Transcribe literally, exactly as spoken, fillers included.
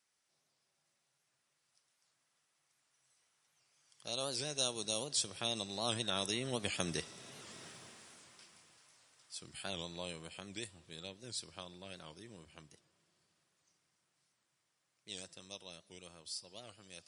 قال وزاد أبو داود سبحان الله العظيم وبحمده. سبحان الله وبحمده، وفي لفظ سبحان الله العظيم وبحمده مئة مرة يقولها بالصباح ومئة